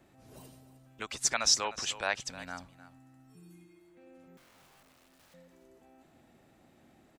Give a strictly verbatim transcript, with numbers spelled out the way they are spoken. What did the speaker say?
Look, it's gonna slow push back to me now.